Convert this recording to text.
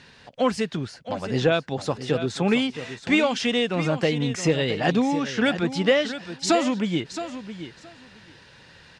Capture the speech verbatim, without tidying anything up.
On le sait tous. Bon, bah déjà, pour sortir de son lit, puis enchaîner dans un timing serré la douche, le petit-déj, sans oublier.